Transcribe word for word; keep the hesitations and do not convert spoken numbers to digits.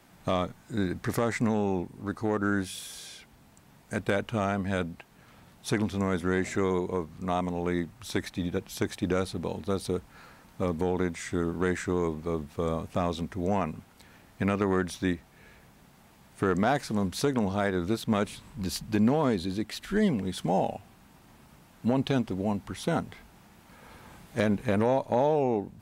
Uh, the professional recorders at that time had signal-to-noise ratio of nominally sixty, sixty decibels. That's a, a voltage uh, ratio of, of uh, one thousand to one. In other words, the for a maximum signal height of this much, this, the noise is extremely small, one-tenth of one percent. And, and all, all